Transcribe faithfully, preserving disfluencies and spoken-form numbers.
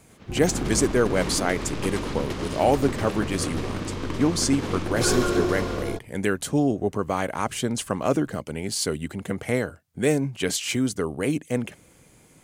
Just visit their website to get a quote with all the coverages you want. You'll see Progressive Direct Rate, and their tool will provide options from other companies so you can compare. Then just choose the rate and